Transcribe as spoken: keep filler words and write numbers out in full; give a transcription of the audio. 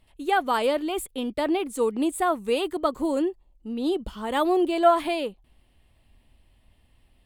या wireless internet जोडणीचा वेग बघून मी भारावून गेलो आहे.